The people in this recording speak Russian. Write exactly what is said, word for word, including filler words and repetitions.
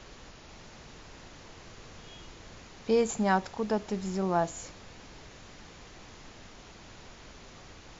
песня откуда ты взялась